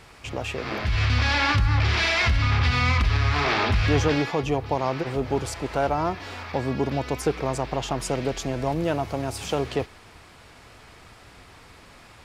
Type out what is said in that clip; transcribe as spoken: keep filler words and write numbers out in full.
na siebie. Jeżeli chodzi o porady, wybór skutera, o wybór motocykla, zapraszam serdecznie do mnie, natomiast wszelkie